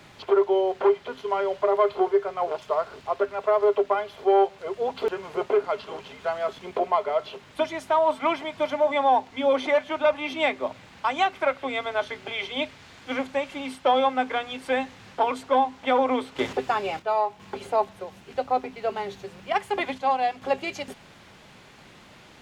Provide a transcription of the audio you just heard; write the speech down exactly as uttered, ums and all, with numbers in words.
z którego politycy mają prawa człowieka na ustach, a tak naprawdę to państwo uczy im wypychać ludzi zamiast im pomagać. Co się stało z ludźmi, którzy mówią o miłosierdziu dla bliźniego? A jak traktujemy naszych bliźnich, którzy w tej chwili stoją na granicy polsko-białoruskiej? Pytanie do pisowców, i do kobiet, i do mężczyzn. Jak sobie wieczorem klepiecie